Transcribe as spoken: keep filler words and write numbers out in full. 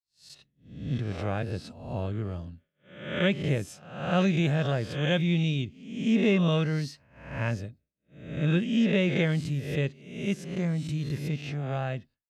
You can drive this all your own. Brake kits, L E D headlights, whatever you need, eBay Motors has it. And with eBay Guaranteed Fit, it's guaranteed to fit your ride